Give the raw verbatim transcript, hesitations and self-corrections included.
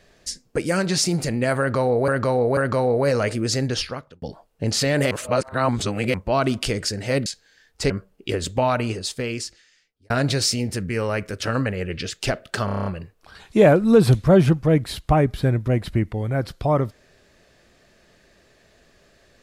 But Jan just seemed to never go away, go away, go away, like he was indestructible. And Sanhagen only get body kicks and heads to his body, his face. Jan just seemed to be like the Terminator, just kept coming. Yeah, listen, pressure breaks pipes and it breaks people, and that's part of